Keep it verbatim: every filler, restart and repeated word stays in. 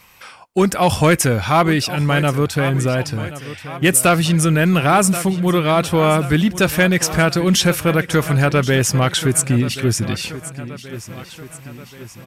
Und auch heute habe ich an meiner virtuellen Seite, jetzt darf ich ihn so nennen, Rasenfunk-Moderator, beliebter Fanexperte und Chefredakteur von Hertha Base, Marc Schwitzky. Ich grüße dich.